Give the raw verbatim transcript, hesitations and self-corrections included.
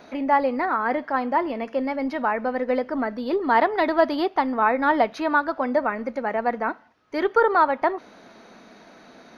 அறிந்தால் என்ன ஆறு காய்ந்தால் எனக்கென்னவென்று வாழ்பவர்களுக்கு மத்தியில் மரம் நடுவதையே தன் வாழ்நாள் லட்சியமாக கொண்டு வாழ்ந்துட்டு வரவர் தான் திருப்பூர் மாவட்டம்